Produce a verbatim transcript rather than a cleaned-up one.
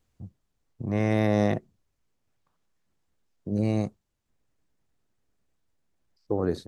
ねえ、ねえ、そうです